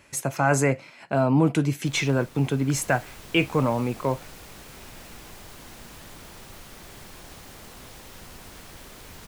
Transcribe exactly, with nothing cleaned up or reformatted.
questa fase eh, molto difficile dal punto di vista economico.